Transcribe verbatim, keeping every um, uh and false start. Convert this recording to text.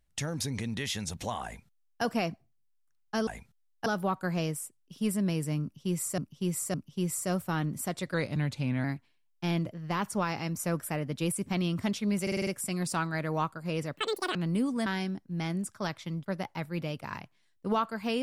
Terms and conditions apply. Okay. I, lo- I love Walker Hayes. He's amazing. He's so, he's so, he's so fun, such a great entertainer. And that's why I'm so excited that JCPenney and country music singer-songwriter Walker Hayes are putting on a new limited men's collection for the everyday guy. The Walker Hayes